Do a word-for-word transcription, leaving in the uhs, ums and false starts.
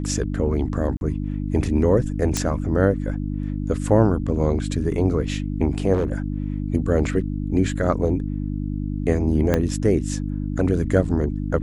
said Colleen promptly, into North and South America. The former belongs to the English in Canada, New Brunswick, New Scotland, and the United States under the government of